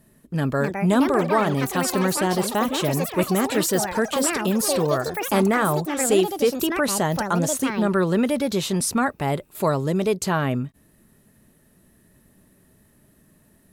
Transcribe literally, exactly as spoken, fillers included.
Number, number, number one, one in customer satisfaction, satisfaction with mattresses purchased in-store. And now, save fifty percent on the Sleep Number Limited Edition Smart Bed for a limited time.